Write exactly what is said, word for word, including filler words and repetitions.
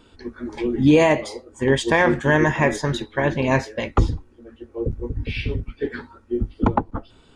Yet, their style of drama had some surprising aspects.